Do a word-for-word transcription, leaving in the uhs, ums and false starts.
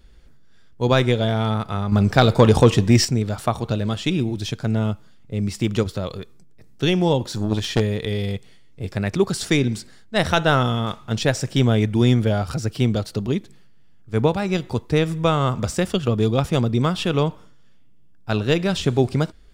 בוב אייגר היה המנכ"ל הכל יכול של דיסני, והפך אותה למה שהיא, הוא זה שקנה מסטיב ג'ובס את DreamWorks, והוא זה שקנה את לוקאס פילמס, זה אחד האנשי העסקים הידועים והחזקים בארצות הברית, ובוב אייגר כותב בספר שלו, הביוגרפיה המדהימה שלו, על רגע שבו הוא כמעט